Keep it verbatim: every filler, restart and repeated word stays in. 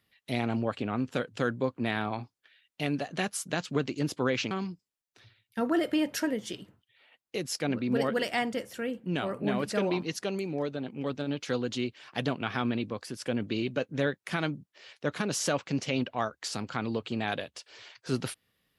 and I'm working on the thir- third book now. And th- that's that's where the inspiration comes. Oh, will it be a trilogy? It's going to be will more. It, will it end at three? No, or, no. It's going to be. It's going to be more than more than a trilogy. I don't know how many books it's going to be, but they're kind of they're kind of self-contained arcs. I'm kind of looking at it because the